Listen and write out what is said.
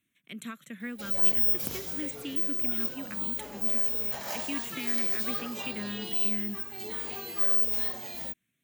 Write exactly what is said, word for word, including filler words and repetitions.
and talk to her lovely assistant, Lucy, who can help you out. I'm just a huge fan of everything she does, and